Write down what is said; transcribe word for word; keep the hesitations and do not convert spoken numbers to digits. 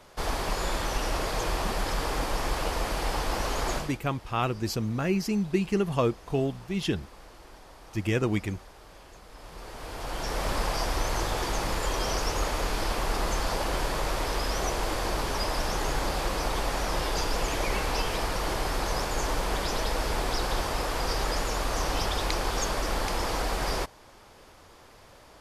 Become part of this amazing beacon of hope called Vision. Together we can